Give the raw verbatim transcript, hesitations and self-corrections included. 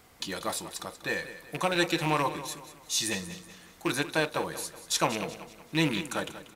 気やガスを使ってお金だけ貯まるわけですよ、自然に。これ絶対やった方がいいです。しかも年にいっかいとか